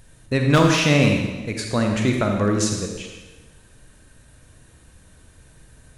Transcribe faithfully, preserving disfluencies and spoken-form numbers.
They've no shame, exclaimed Trifon Borisovich.